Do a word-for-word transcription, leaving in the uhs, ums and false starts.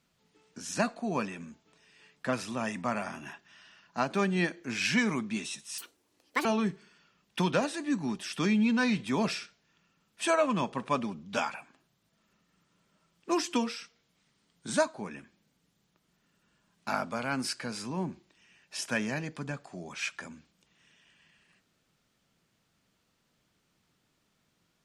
Заколем козла и барана, а то они с жиру бесятся. Пожалуй, туда забегут, что и не найдешь. Все равно пропадут даром. Ну что ж, заколем. А баран с козлом стояли под окошком.